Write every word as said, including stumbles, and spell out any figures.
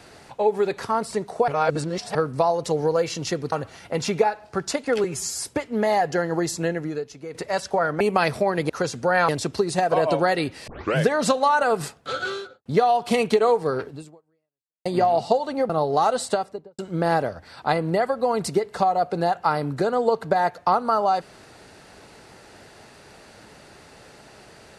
over the constant question of her volatile relationship with, and she got particularly spitting mad during a recent interview that she gave to Esquire. Me, my horn against Chris Brown, and so please have it Uh-oh. at the ready. Right. There's a lot of y'all can't get over. This is what and y'all holding your on a lot of stuff that doesn't matter. I am never going to get caught up in that. I'm going to look back on my life.